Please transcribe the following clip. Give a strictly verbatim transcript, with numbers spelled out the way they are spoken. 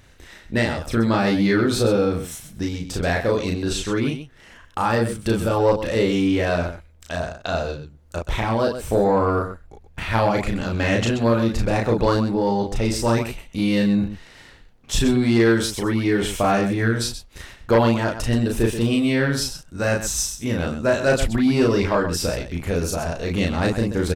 Now, through my years of the tobacco industry, I've developed a, uh, a, a palette for how I can imagine what a tobacco blend will taste like in two years, three years, five years. Going out ten to fifteen years, that's, you know, that that's really hard to say because, I, again, I think there's